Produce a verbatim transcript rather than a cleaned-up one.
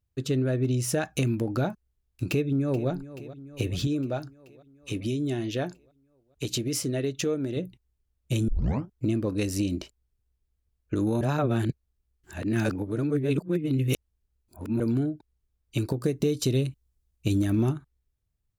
Ebitookye nibabiriisa emboga nk'ebinyobwa, ebihimba, ebyenyanja, ekibisi nari ekyomire, enyama n'emboga ezindi. Harimu enkoko eteekire, enyama